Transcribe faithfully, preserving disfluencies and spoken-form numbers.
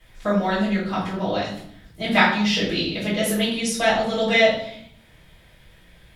for more than you're comfortable with. In fact, you should be. If it doesn't make you sweat a little bit,